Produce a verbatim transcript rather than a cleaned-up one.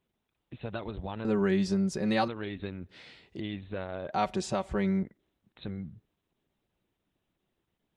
so that was one of the reasons. And the other reason is uh, after suffering some